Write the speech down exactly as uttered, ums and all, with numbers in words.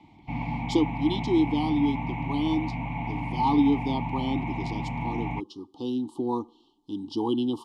So you need to evaluate the brand, the value of that brand, because that's part of what you're paying for in joining a